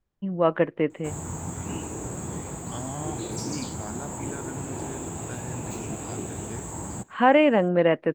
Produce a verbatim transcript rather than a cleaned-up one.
हुआ करते थे। आ, ये काला पीला रंग मुझे लगता है नहीं था पहले। हरे रंग में रहते